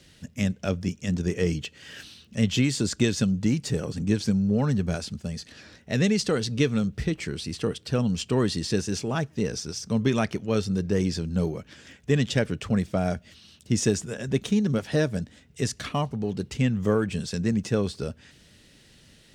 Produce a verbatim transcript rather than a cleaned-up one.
and of the end of the age. And Jesus gives them details and gives them warning about some things. And then he starts giving them pictures. He starts telling them stories. He says, it's like this. It's going to be like it was in the days of Noah. Then in chapter twenty-five, he says, the, the kingdom of heaven is comparable to ten virgins. And then he tells the